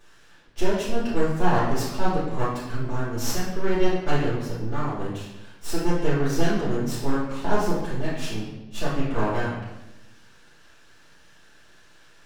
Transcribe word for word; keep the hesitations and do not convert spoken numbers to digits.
Judgment or thought is called upon to combine the separated items of knowledge so that their resemblance or causal connection shall be brought out.